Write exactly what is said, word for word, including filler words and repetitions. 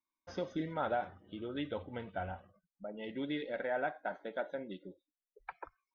Animazio-filma da, irudi dokumentala, baina irudi errealak tartekatzen ditu.